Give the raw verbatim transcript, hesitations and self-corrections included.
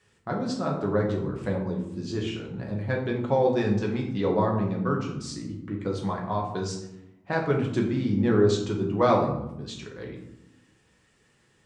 I was not the regular family physician and had been called in to meet the alarming emergency because my office happened to be nearest to the dwelling of Mister A.